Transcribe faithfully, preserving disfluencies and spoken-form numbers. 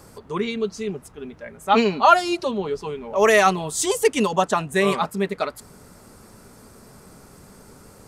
ドリームチーム作るみたいなさ、うん、あれいいと思うよ、そういうの。俺あの親戚のおばちゃん全員集めてから作る、うん